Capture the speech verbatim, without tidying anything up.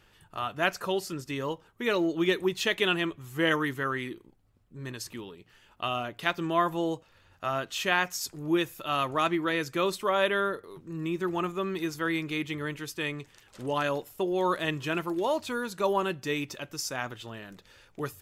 Uh, that's Coulson's deal. We got we get we check in on him very very minusculely. Uh, Captain Marvel uh, chats with uh, Robbie Ray as Ghost Rider. Neither one of them is very engaging or interesting. While Thor and Jennifer Walters go on a date at the Savage Land, where